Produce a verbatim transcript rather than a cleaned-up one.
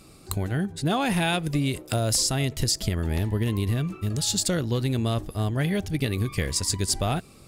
corner. So now I have the uh, scientist cameraman. We're gonna need him, and let's just start loading him up um, right here at the beginning. Who cares? That's a good spot.